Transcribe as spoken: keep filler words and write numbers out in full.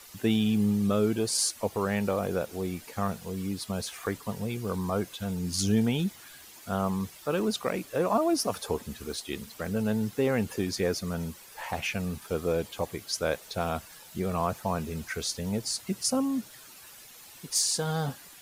the modus operandi that we currently use most frequently, remote and Zoomy. Um, but it was great. I always love talking to the students, Brendan, and their enthusiasm and passion for the topics that uh, you and I find interesting. It's it's um it's uh,